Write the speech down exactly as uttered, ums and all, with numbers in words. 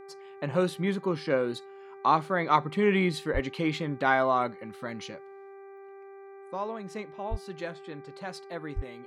and hosts musical shows offering opportunities for education, dialogue, and friendship. Following Saint Paul's suggestion to test everything